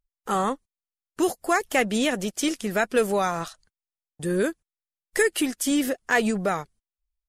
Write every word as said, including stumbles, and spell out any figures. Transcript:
un. Pourquoi Kabir dit-il qu'il va pleuvoir? deux. Que cultive Ayuba?